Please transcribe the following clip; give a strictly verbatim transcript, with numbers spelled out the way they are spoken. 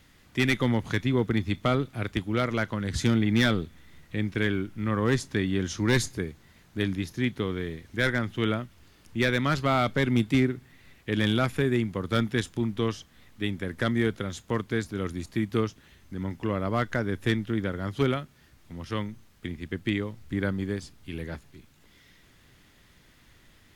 Tiene como objetivo principal articular la conexión lineal entre el noroeste y el sureste del distrito de, de Arganzuela y además va a permitir el enlace de importantes puntos de intercambio de transportes de los distritos de Moncloa-Aravaca, de Centro y de Arganzuela, como son Príncipe Pío, Pirámides y Legazpi.